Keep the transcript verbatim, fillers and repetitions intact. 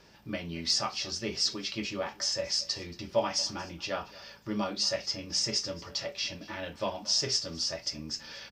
menu such as this, which gives you access to device manager, remote settings, system protection and advanced system settings.